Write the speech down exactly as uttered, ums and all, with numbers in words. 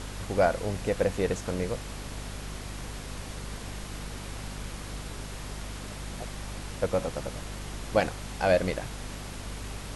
jugar un ¿qué prefieres conmigo? Toco, toco, toco. Bueno, a ver, mira.